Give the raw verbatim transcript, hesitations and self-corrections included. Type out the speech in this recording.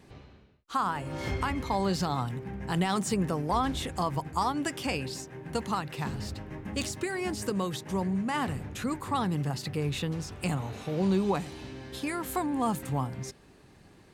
Hi, I'm Paula Zahn, announcing the launch of On the Case, the podcast. Experience the most dramatic true crime investigations in a whole new way. Hear from loved ones.